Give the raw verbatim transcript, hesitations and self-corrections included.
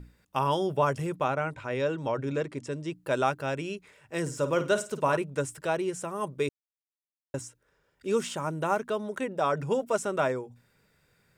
आउं वाढे पारां ठाहियल modular kitchen जी कलाकारी ऐं ज़बर्दस्त बारीक़ दस्तकारीअ सां बेहदि खुशि थियसि। इहो शानदार कमु मूंखे ॾाढो पसंदि आयो।